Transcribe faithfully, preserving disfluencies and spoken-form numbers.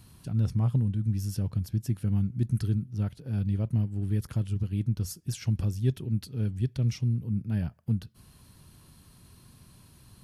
anders machen und irgendwie ist es ja auch ganz witzig, wenn man mittendrin sagt, äh, nee, warte mal, wo wir jetzt gerade drüber reden, das ist schon passiert und äh, wird dann schon und naja, und